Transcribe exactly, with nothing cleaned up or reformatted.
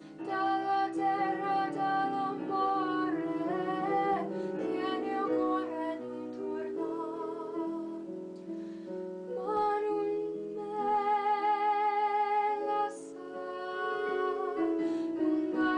dalla terra, dall'amore, tieni il cuore non torna, ma non me lascia.